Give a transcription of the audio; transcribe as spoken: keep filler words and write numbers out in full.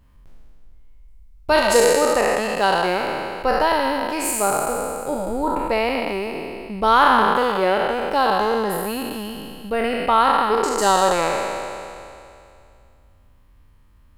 ਪਰ ਜੱਗੂ ਤਰੱਕੀ ਕਰਦਿਆਂ ਪਤਾ ਨਹੀਂ ਕਿਸ ਵਕਤ ਉਹ ਬੂਟ ਪਹਿਨ ਕੇ ਬਾਹਰ ਨਿਕਲ ਗਿਆ ਤੇ ਘਰ ਦੇ ਨਜ਼ਦੀਕ ਹੀ ਬਣੇ ਪਾਰਕ ਵਿੱਚ ਜਾ ਵੜਿਆ।